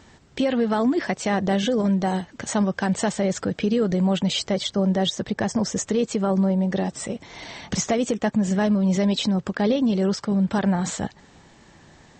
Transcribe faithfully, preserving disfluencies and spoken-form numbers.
первой волны, хотя дожил он до самого конца советского периода, и можно считать, что он даже соприкоснулся с третьей волной эмиграции. Представитель так называемого незамеченного поколения или русского Монпарнаса.